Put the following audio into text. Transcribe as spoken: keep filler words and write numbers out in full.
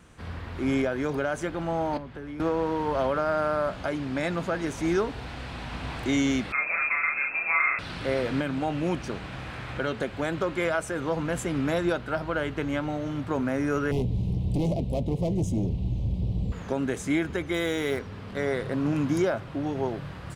Y a Dios gracias, como te digo, ahora hay menos fallecidos y eh, mermó mucho. Pero te cuento que hace dos meses y medio atrás por ahí teníamos un promedio de tres a cuatro fallecidos. Con decirte que eh, en un día hubo